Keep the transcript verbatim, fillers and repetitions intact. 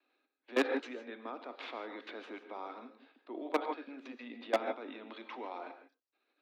Während sie an den Marterpfahl gefesselt waren, beobachteten sie die Indianer bei ihrem Ritual.